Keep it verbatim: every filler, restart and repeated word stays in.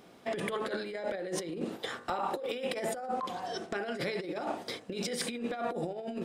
Install कर लिया पहले से ही, आपको एक ऐसा पैनल दिखाई देगा। नीचे स्क्रीन पे आपको होम